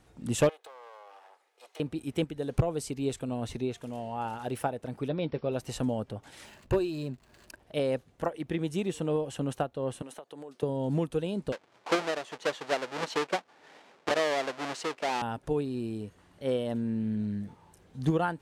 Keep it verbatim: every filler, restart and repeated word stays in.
di solito i tempi, i tempi delle prove si riescono, si riescono a, a rifare tranquillamente con la stessa moto. Poi eh, pro, i primi giri sono, sono, stato, sono stato molto, molto lento, come era successo già alla Laguna Seca, però alla Laguna Seca poi ehm, durante